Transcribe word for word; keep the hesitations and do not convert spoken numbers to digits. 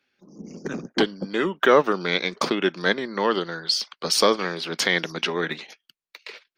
The new government included many Northerners, but Southerners retained a majority.